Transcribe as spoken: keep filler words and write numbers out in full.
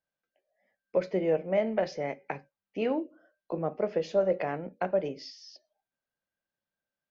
Posteriorment va ser actiu com a professor de cant a París.